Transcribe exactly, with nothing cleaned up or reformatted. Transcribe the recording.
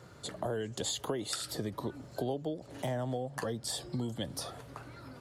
are a disgrace to the global animal rights movement.